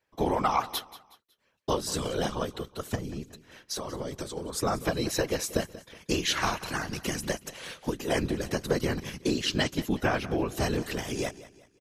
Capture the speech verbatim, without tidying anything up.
Koronát! Azzal lehajtotta fejét, szarvait az oroszlán felé szegezte, és hátrálni kezdett, hogy lendületet vegyen, és nekifutásból felöklelje.